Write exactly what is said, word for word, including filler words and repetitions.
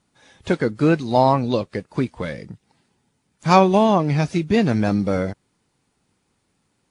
took a good long look at Queequeg. "How long hath he been a member?"